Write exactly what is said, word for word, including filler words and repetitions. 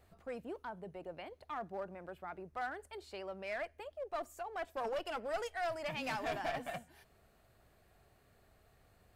Preview of the big event, our board members Robbie Burns and Shayla Merritt. Thank you both so much for waking up really early to hang out with us.